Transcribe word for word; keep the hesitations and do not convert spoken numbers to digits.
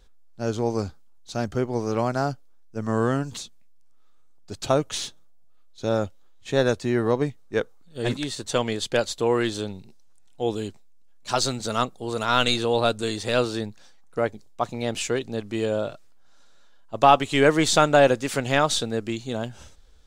knows all the same people that I know, the Maroons, the Tokes. So shout out to you, Robbie. Yep. Yeah, he used to tell me about stories, and all the cousins and uncles and aunties all had these houses in Great Buckingham Street, and there'd be a a barbecue every Sunday at a different house, and there'd be, you know,